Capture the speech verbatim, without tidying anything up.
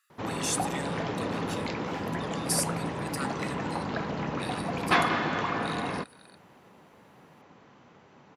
değiştiriyor tabii ki. Ama aslında üretenlerin de e, bir takım